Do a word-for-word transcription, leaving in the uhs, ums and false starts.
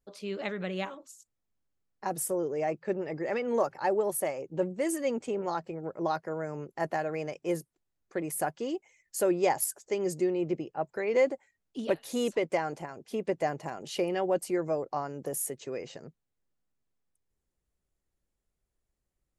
to everybody else. Absolutely. I couldn't agree. I mean, look, I will say the visiting team locking locker room at that arena is pretty sucky. So yes, things do need to be upgraded, yes. but keep it downtown. Keep it downtown. Shayna, what's your vote on this situation?